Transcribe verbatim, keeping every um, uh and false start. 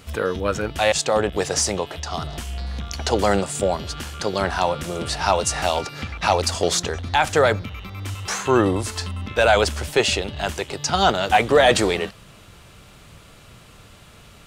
There wasn't. I started with a single katana to learn the forms, to learn how it moves, how it's held, how it's holstered. After I proved that I was proficient at the katana, I graduated.